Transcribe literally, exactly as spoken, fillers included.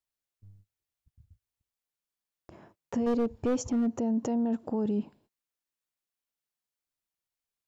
Терри, песня на тэ эн тэ «Меркурий».